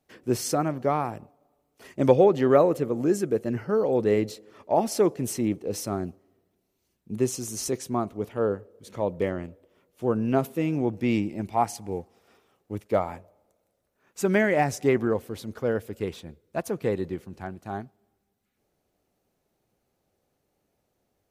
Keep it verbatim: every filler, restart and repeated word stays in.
the Son of God. And behold, your relative Elizabeth in her old age also conceived a son. This is the sixth month with her, who's called barren. For nothing will be impossible with God. So Mary asked Gabriel for some clarification. That's okay to do from time to time.